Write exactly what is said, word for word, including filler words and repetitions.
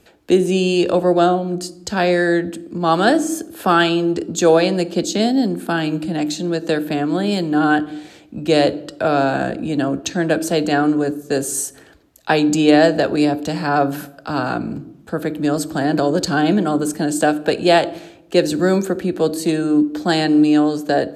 busy, overwhelmed, tired mamas find joy in the kitchen and find connection with their family and not get, uh, you know, turned upside down with this idea that we have to have um, perfect meals planned all the time and all this kind of stuff, but yet gives room for people to plan meals that